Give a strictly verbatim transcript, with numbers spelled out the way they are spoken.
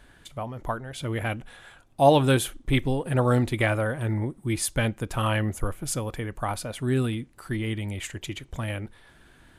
development partner. So we had all of those people in a room together, and we spent the time through a facilitated process really creating a strategic plan